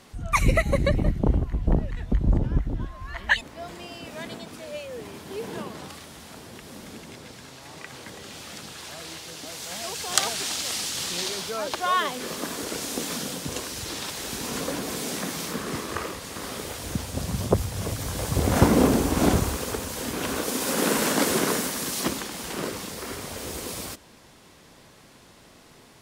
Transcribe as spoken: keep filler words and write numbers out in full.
I'll try.